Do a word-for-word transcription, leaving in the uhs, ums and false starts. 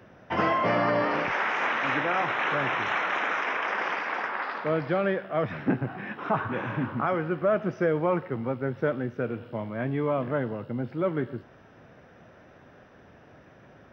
Thank you, Val. Thank you. Well, Johnny, I was, I was about to say welcome, but they've certainly said it for me, and you are very welcome. It's lovely to see you.